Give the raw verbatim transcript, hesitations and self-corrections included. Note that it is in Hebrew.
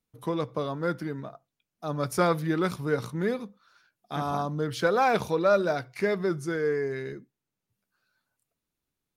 כל הפרמטרים, המצב ילך ויחמיר, הממשלה יכולה לעכב את זה